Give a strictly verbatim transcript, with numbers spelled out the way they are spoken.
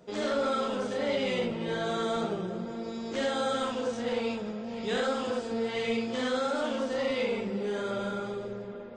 يا حسين يا حسين يا حسين يا